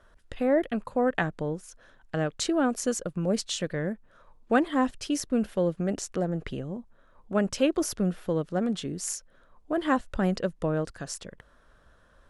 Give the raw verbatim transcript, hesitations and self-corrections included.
Pared and cored apples, allow two ounces of moist sugar, one half teaspoonful of minced lemon peel, one tablespoonful of lemon juice, one half pint of boiled custard.